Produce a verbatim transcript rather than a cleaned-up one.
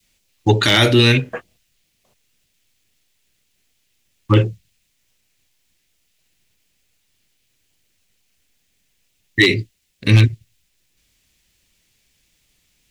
Focado, né? Pode ser. Uhum.